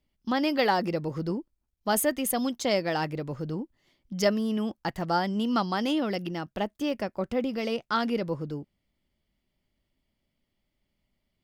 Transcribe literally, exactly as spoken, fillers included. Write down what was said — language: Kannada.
ಮನೆಗಳಾಗಿರಬಹುದು, ವಸತಿ ಸಮುಚ್ಚಯಗಳಾಗಿರಬಹುದು, ಜಮೀನು ಅಥವಾ ನಿಮ್ಮ ಮನೆಯೊಳಗಿನ ಪ್ರತ್ಯೇಕ ಕೊಠಡಿಗಳೇ ಆಗಿರಬಹುದು.